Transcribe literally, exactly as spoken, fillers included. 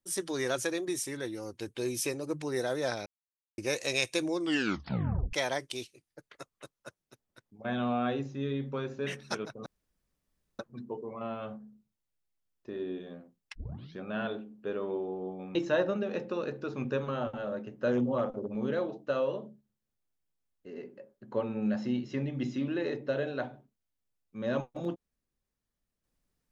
Si pudiera ser invisible, yo te estoy diciendo que pudiera viajar. Así que en este mundo quedar aquí. Bueno, ahí sí puede ser, pero también es un poco más este, funcional. Pero, ¿y sabes dónde? Esto, esto es un tema que está de moda, pero me hubiera gustado, eh, con así, siendo invisible, estar en las... Me da mucha